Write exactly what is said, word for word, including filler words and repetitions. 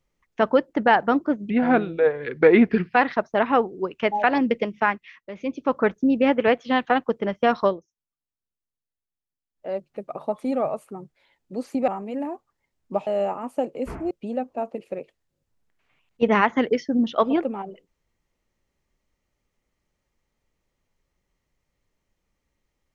فكنت ب- بنقذ بيها يعني ال- بقية الف... الفرخة بصراحة، وكانت فعلا بتنفعني. بس انتي فكرتيني بيها دلوقتي عشان أنا فعلا كنت ناسيها خالص. آه، بتبقى خطيرة أصلا. بصي بعملها بح... عسل أسود بيلة بتاعة الفراخ. ايه ده، عسل اسود مش ابيض؟ بحط مع